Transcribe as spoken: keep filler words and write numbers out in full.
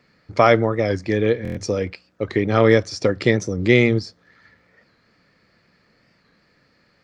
five more guys get it, and it's like, okay, now we have to start canceling games.